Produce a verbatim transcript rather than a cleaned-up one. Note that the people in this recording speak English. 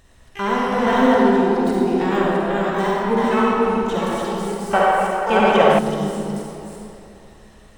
I found you to be out that would not be justice, but injustice.